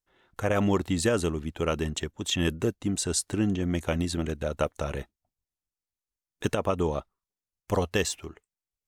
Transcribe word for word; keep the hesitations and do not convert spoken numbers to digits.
care amortizează lovitura de început și ne dă timp să strângem mecanismele de adaptare. Etapa a doua. Protestul.